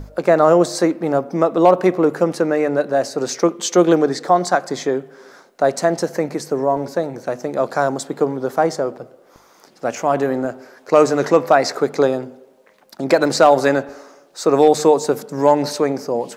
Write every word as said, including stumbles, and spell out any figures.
Again, I always see, you know, a lot of people who come to me and that they're sort of str struggling with this contact issue, they tend to think it's the wrong thing. They think, okay, I must be coming with the face open. So they try doing the, closing the club face quickly and, and get themselves in a, sort of all sorts of wrong swing thoughts.